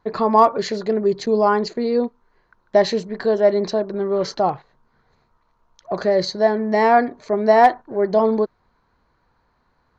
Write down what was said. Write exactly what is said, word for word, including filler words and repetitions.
to come up, it's just going to be two lines for you. That's just because I didn't type in the real stuff. Okay, so then, then from that, we're done with